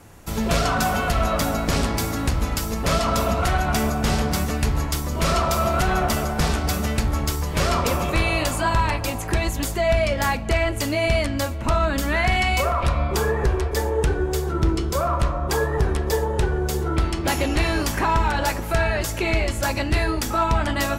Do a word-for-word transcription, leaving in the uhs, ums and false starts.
Like dancing in the pouring rain, like a new car, like a first kiss, like a newborn I never